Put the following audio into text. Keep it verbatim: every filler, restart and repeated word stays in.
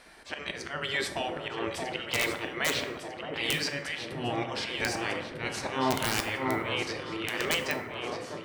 Is very useful beyond two D game animation. They use it for motion design. That's how they made the animated